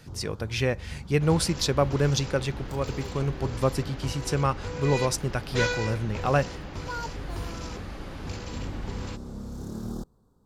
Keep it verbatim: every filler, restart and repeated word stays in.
Jo, takže jednou si třeba budeme říkat, že kupovat Bitcoin pod dvaceti tisícema bylo vlastně taky jako levný, ale